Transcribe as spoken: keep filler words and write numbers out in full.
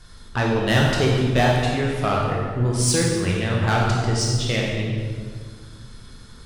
I will now take you back to your father, who will certainly know how to disenchant you.